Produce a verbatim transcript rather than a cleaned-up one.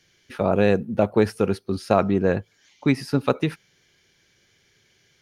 fare da questo responsabile. Qui si sono fatti